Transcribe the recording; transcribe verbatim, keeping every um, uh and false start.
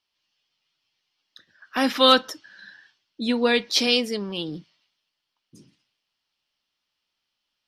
I thought you were chasing me.